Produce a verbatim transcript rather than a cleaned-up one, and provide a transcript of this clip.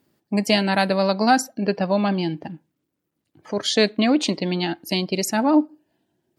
где она радовала глаз до того момента. Фуршет не очень-то меня заинтересовал,